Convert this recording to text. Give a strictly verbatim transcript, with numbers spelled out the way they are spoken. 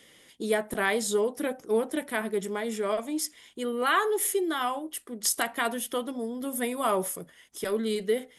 e atrás outra, outra carga de mais jovens, e lá no final, tipo, destacado de todo mundo, vem o Alpha, que é o líder,